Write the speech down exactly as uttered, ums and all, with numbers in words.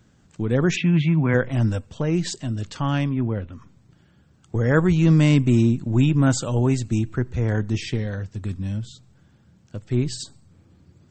whatever shoes you wear and the place and the time you wear them. Wherever you may be, we must always be prepared to share the good news of peace.